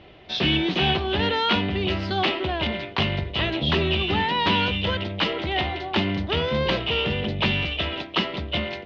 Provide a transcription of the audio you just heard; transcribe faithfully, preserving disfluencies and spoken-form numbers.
She's a little piece of leather, and she's well put together. Mm-hmm.